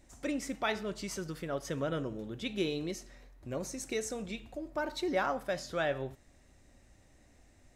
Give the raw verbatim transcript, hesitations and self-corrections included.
Principais notícias do final de semana no mundo de games. Não se esqueçam de compartilhar o Fast Travel.